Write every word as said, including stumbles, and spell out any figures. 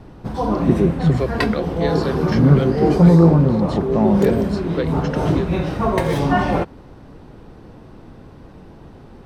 Sofort bringt auch er seinen Schülern bei, während sie bei ihm studieren.